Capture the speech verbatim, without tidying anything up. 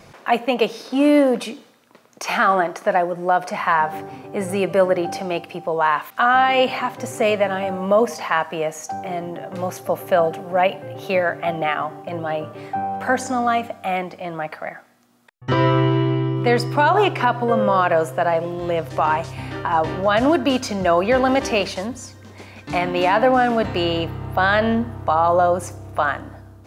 I think a huge talent that I would love to have is the ability to make people laugh. I have to say that I am most happiest and most fulfilled right here and now in my personal life and in my career. There's probably a couple of mottos that I live by. Uh, one would be to know your limitations, and the other one would be fun follows fun.